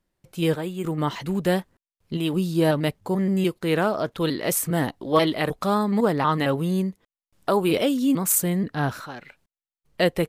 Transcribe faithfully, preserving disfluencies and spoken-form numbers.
غير محدودة. لويليام ماكوني قراءة الأسماء والأرقام والعناوين أو أي نص آخر.